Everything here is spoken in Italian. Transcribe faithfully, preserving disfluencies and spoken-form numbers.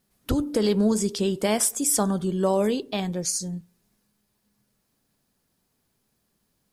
Tutte le musiche e i testi sono di Laurie Anderson.